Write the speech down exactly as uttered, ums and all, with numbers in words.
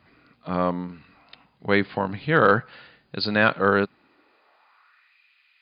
um, waveform here is an at or